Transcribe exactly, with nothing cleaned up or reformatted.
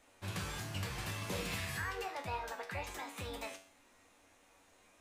I'm in the middle of a Christmas scene.